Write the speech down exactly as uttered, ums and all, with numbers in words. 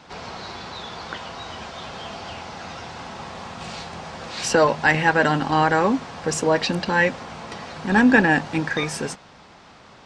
So I have it on auto for selection type, and I'm going to increase this.